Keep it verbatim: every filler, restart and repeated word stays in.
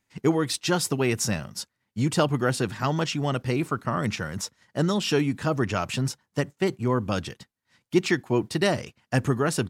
It works just the way it sounds. You tell Progressive how much you want to pay for car insurance, and they'll show you coverage options that fit your budget. Get your quote today at progressive